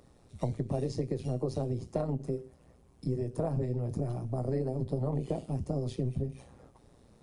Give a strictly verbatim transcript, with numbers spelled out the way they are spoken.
aunque parece que es una cosa distante y detrás de nuestra barrera autonómica, ha estado siempre